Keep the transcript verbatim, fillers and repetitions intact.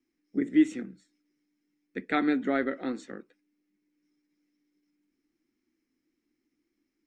With visions, the camel driver answered.